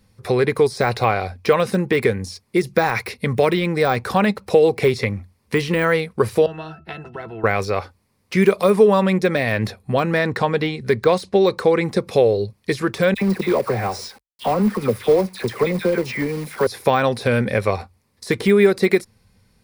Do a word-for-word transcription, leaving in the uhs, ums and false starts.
Political satire Jonathan Biggins is back, embodying the iconic Paul Keating, visionary, reformer and rabble-rouser. Due to overwhelming demand, one-man comedy The Gospel According to Paul is returning to the Opera House, on from the fourth to twenty-third of June for its final term ever. Secure your tickets